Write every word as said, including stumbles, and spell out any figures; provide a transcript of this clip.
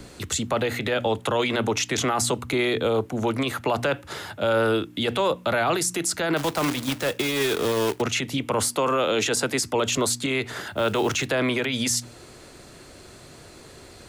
v případech jde o troj- nebo čtyřnásobky původních plateb. Je to realistické, nebo tam vidíte i určitý prostor, že se ty společnosti do určité míry jistí?